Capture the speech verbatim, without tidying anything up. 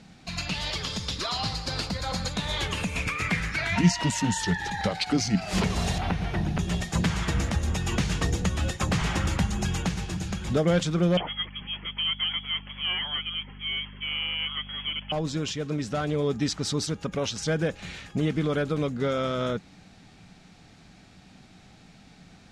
Diskosusret tačka zip. Dobro večer, dobro dobro. Pauzu još jednom izdanju Disko susreta prošle srede. Nije bilo redovnog